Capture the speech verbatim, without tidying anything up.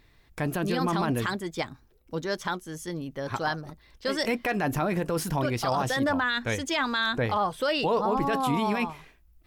肝脏就慢慢的。你用肠子讲，我觉得肠子是你的专门，就是哎，肝胆肠胃科都是同一个消化系统。哦、真的吗？是这样吗？对哦，所以我我比较举例，因为